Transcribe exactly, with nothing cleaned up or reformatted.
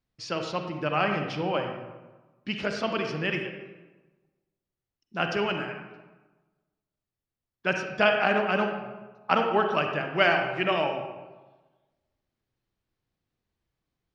myself something that I enjoy because somebody's an idiot. Not doing that. That's that I don't I don't I don't work like that. Well, you know,